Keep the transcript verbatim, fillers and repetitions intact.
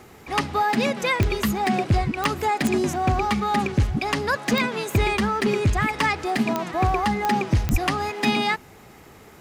Nobody tell me say they no get is over. They no tell me say no be tiger dey for bolo. So when they